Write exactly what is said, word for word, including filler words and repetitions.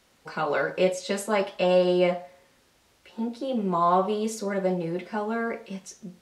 color. It's just like a pinky mauve-y sort of a nude color. It's